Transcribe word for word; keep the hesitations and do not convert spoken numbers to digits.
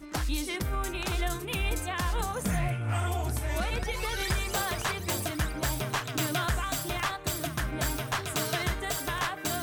يجيبوني لوني تعوسة ويجيبني ما شفت مثله يلا بعطلي عقل مثله صرت أتبع